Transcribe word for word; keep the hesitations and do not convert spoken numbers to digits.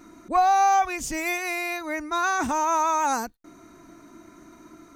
War is here in my heart.